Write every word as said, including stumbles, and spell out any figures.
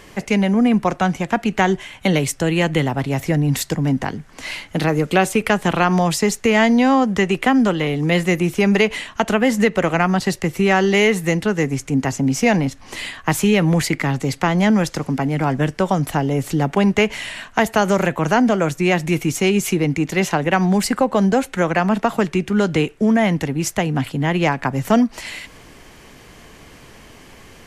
tienen una importancia capital en la historia de la variación instrumental. En Radio Clásica cerramos este año dedicándole el mes de diciembre a través de programas especiales dentro de distintas emisiones. Así, en Músicas de España, nuestro compañero Alberto González Lapuente ha estado recordando los días dieciséis y veintitrés al gran músico con dos programas bajo el título de Una entrevista imaginaria a Cabezón,